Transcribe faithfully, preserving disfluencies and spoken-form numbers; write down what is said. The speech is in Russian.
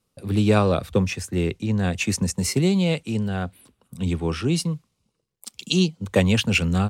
влияло в том числе и на численность населения, и на его жизнь, и, конечно же, на